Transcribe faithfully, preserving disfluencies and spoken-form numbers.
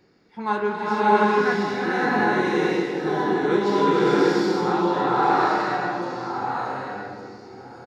평화를 주시는 하나님의